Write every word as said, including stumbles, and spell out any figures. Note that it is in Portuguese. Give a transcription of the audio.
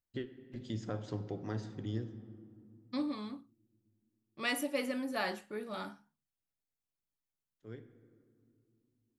que aqui, sabe, são um pouco mais frias. Uhum. Mas você fez amizade por lá. Oi?